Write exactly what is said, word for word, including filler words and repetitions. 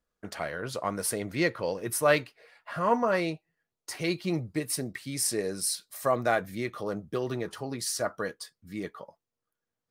tires on the same vehicle. It's like, how am I taking bits and pieces from that vehicle and building a totally separate vehicle?